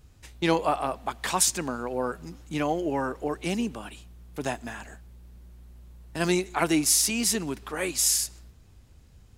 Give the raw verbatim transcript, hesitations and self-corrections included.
you know, a, a customer or, you know, or or anybody for that matter? And I mean, are they seasoned with grace?